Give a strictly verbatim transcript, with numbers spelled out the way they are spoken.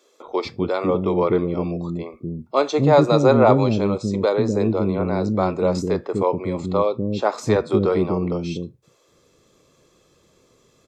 خوش بودن را دوباره می‌آموختیم. آنچه که از نظر روانشناسی برای زندانیان از بندرسته اتفاق می‌افتاد، شخصیت زدایی نام داشت.